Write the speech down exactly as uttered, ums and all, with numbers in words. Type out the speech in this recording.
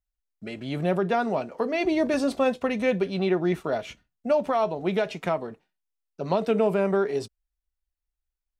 Maybe you've never done one, or maybe your business plan's pretty good, but you need a refresh. No problem, we got you covered. The month of November is